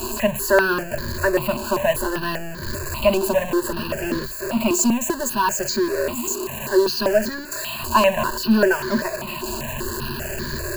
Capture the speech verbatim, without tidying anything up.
concern on the different purpose other than getting someone to move from A to B. Okay, so you said this lasted two years. Are you still with him? I am not. You are not. Okay.